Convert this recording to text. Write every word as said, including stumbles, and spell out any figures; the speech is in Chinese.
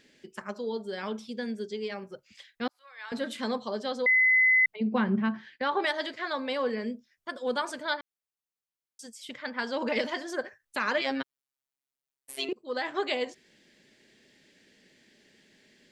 砸桌子，然后踢凳子这个样子，然后所有人然后就全都跑到教室没管他，然后后面他就看到没有人，他我当时看到他是继续看他之后，我感觉他就是砸的也蛮辛苦的，然后给